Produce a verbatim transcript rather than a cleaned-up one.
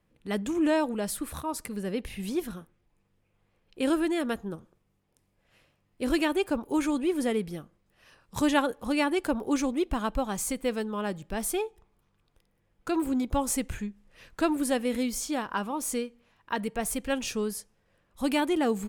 la douleur ou la souffrance que vous avez pu vivre et revenez à maintenant. Et regardez comme aujourd'hui vous allez bien. Regardez comme aujourd'hui par rapport à cet événement-là du passé, comme vous n'y pensez plus, comme vous avez réussi à avancer, à dépasser plein de choses. Regardez là où vous